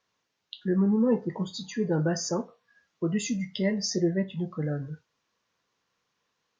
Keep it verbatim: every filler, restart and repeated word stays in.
Le monument était constitué d'un bassin au-dessus duquel s'élevait une colonne.